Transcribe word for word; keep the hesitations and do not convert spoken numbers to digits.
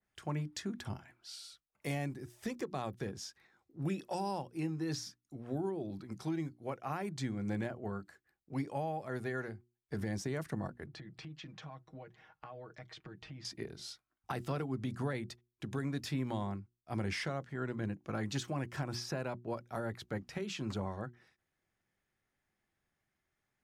twenty-two times. And think about this. We all in this world, including what I do in the network, we all are there to advance the aftermarket, to teach and talk what our expertise is. I thought it would be great to bring the team on. I'm going to shut up here in a minute, but I just want to kind of set up what our expectations are.